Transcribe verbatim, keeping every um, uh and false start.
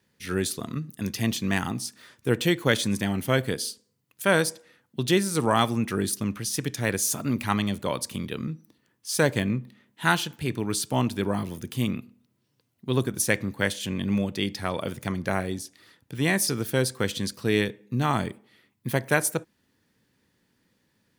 Jerusalem and the tension mounts, there are two questions now in focus. First, will Jesus' arrival in Jerusalem precipitate a sudden coming of God's kingdom? Second, how should people respond to the arrival of the king? We'll look at the second question in more detail over the coming days, but the answer to the first question is clear: no. In fact, that's the